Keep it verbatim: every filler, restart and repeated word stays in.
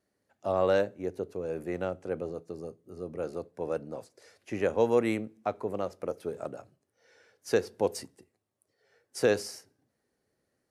ale je to tvoje vina, treba za to zobrať zodpovednosť. Čiže hovorím, ako v nás pracuje Adam. Cez pocity, cez